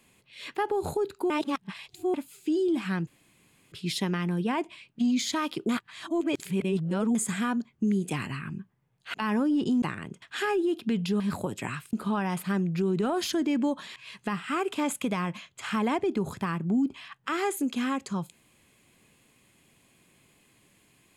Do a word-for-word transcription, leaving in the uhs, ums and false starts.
و با خود گفت اگر فیل هم پیش من آید بیشک او به فریداروس هم می‌درم. برای این بند هر یک به جای خود رفت. کار از هم جدا شده و و هر کس که در طلب دختر بود عزم کرد تا